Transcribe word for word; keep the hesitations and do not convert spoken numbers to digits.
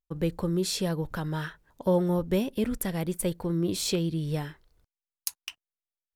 ng'ombe ikũmi cia gũkama. O ng'ombe ĩrutaga lita ikũmi cia iria.